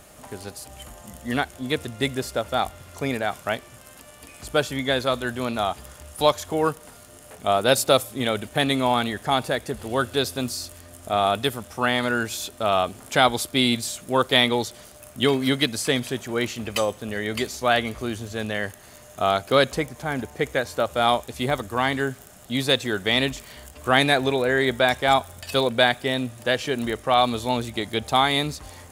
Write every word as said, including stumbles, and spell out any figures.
because it's you're not you get to dig this stuff out, clean it out, right? Especially if you guys out there doing uh, flux core, uh, that stuff, you know, depending on your contact tip to work distance, uh, different parameters, uh, travel speeds, work angles, you'll you'll get the same situation developed in there. You'll get slag inclusions in there. Uh, go ahead, take the time to pick that stuff out. If you have a grinder, use that to your advantage. Grind that little area back out, fill it back in. That shouldn't be a problem as long as you get good tie-ins.